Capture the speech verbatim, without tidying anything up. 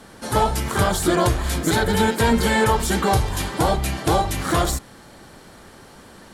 Hop, gas erop, we zetten de tent weer op zijn kop. Hop, hop, gas.